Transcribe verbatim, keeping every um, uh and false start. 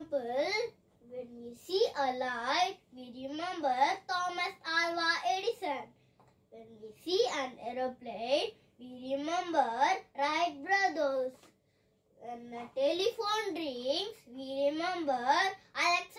When we see a light, we remember Thomas Alva Edison. When we see an aeroplane, we remember Wright brothers. When a telephone rings, we remember Alexander